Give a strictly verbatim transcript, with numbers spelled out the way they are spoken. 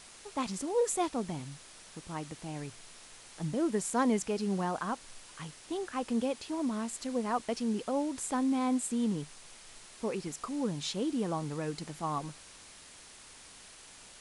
"That is all settled then," replied the fairy. "And though the sun is getting well up, I think I can get to your master without letting the old Sun Man see me, for it is cool and shady along the road to the farm."